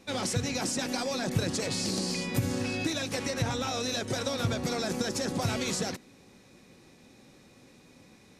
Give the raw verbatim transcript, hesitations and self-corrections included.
Se diga, se acabó la estrechez. Dile al que tienes al lado, dile, perdóname, pero la estrechez para mí se acabó.